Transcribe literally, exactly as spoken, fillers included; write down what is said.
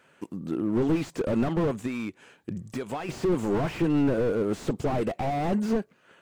released a number of the divisive Russian-supplied uh, ads